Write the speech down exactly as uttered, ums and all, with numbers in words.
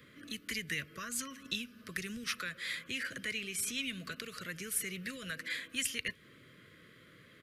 И три дэ-пазл, и погремушка. Их дарили семьям, у которых родился ребенок. Если это